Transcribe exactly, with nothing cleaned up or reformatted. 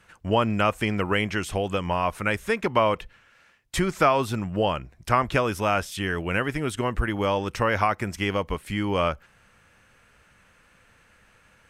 one nothing. The Rangers hold them off. And I think about two thousand one, Tom Kelly's last year, when everything was going pretty well. LaTroy Hawkins gave up a few uh,